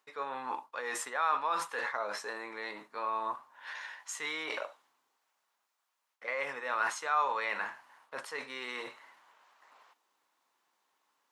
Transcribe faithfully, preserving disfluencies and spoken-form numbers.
como eh, se llama Monster House en inglés. Como, sí, es demasiado buena. Hasta que